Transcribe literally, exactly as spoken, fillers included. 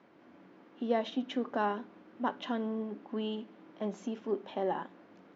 Hiyashi Chuka Makchang Gui and Seafood Paella